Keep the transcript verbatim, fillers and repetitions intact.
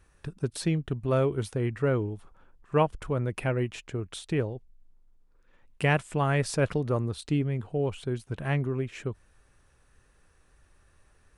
that seemed to blow as they drove dropped when the carriage stood still. Gadflies settled on the steaming horses that angrily shook.